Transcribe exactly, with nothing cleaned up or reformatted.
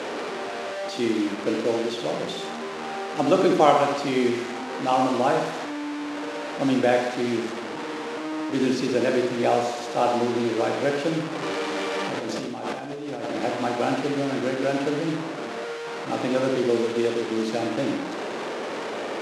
to control this virus. I'm looking forward to normal life, coming back to businesses and everything else start moving in the right direction. I can see my family, I can have my grandchildren and great-grandchildren. I think other people will be able to do the same thing.